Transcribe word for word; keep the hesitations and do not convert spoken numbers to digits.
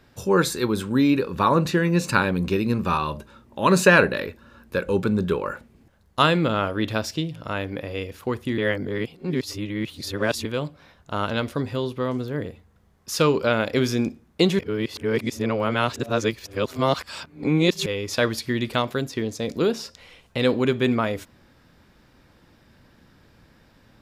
Of course, it was Reed volunteering his time and getting involved on a Saturday that opened the door. I'm uh, Reed Husky. I'm a fourth year at Mary Westerville, uh, and I'm from Hillsboro, Missouri. So uh, it was an interesting a cybersecurity conference here in Saint Louis, and it would have been my